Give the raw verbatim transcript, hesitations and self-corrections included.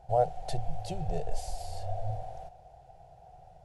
want to do this.